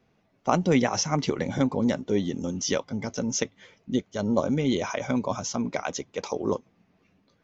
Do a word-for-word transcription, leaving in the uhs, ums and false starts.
反對廿三條令香港人對言論自由更加珍惜，亦引來咩嘢係香港核心價值嘅討論